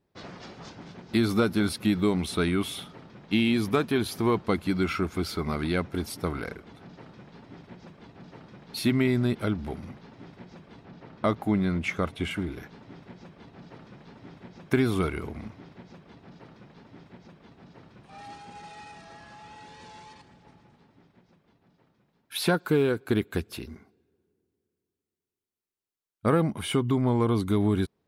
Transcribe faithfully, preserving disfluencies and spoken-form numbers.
Издательский дом «Союз» и издательство «Покидышев и сыновья» представляют. Семейный альбом. Акунин Чхартишвили. Трезориум. Всякая крекотень. Рэм все думал о разговоре